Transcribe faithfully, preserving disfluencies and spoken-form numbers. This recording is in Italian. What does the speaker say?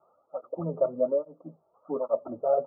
Alcuni cambiamenti furono applicati